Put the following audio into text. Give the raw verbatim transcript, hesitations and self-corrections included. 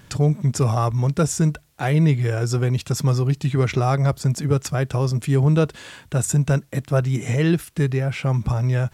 getrunken zu haben. Und das sind einige. Also wenn ich das mal so richtig überschlagen habe, sind es über zweitausendvierhundert. Das sind dann etwa die Hälfte der Champagner,